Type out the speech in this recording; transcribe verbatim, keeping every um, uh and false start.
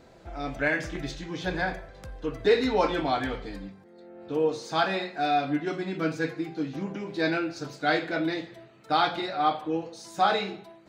brands की distribution है तो डेली वॉल्यूम आ रहे होते हैं जी, तो सारे वीडियो भी नहीं बन सकती, तो यूट्यूब चैनल सब्सक्राइब कर लें ताकि आपको सारी